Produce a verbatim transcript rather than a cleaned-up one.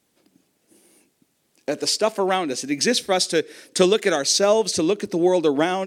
at the stuff around us. It exists for us to, to look at ourselves, to look at the world around